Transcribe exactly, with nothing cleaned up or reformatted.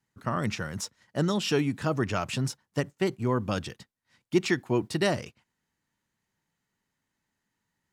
car insurance, and they'll show you coverage options that fit your budget. Get your quote today.